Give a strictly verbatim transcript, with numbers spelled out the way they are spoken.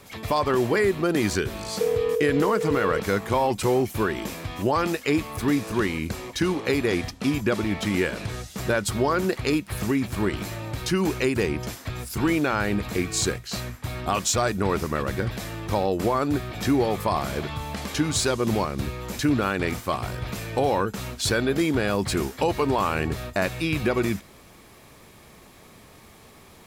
Father Wade Menezes. In North America, call toll-free one eight three three, two eight eight, E W T N. That's one eight three three, two eight eight, three nine eight six. Outside North America, call one two oh five, two seven one, two nine eight five or send an email to openline at E W T N.